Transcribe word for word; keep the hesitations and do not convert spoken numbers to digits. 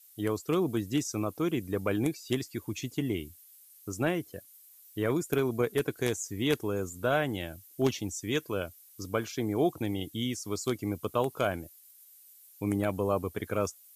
Я устроил бы здесь санаторий для больных сельских учителей. Знаете, я выстроил бы этакое светлое здание, очень светлое, с большими окнами и с высокими потолками. У меня была бы прекрасная